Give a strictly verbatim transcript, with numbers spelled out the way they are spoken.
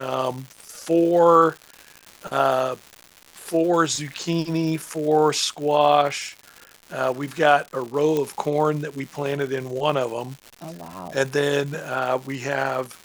um, four, uh, four zucchini, four squash. Uh, we've got a row of corn that we planted in one of them. Oh, wow. And then uh, we have